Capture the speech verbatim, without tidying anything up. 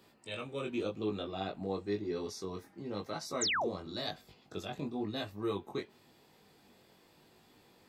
And I'm going to be uploading a lot more videos. So if, you know, if I start going left, because I can go left real quick.